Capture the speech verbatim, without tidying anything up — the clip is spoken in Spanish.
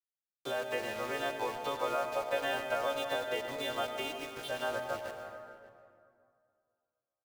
La telenovela contó con las actuaciones antagónicas de Nuria Martín y Susana Alexander.